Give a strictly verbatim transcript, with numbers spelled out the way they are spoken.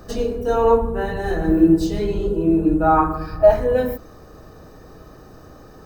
شئت ربنا من شيء بعد أهل